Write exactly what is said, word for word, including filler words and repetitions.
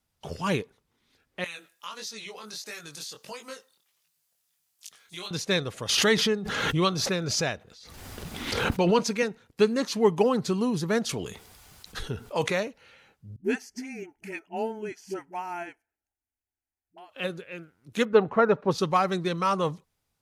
quiet. And honestly, you understand the disappointment. You understand the frustration. You understand the sadness. But once again, the Knicks were going to lose eventually. Okay? This team can only survive, uh, and, and give them credit for surviving the amount of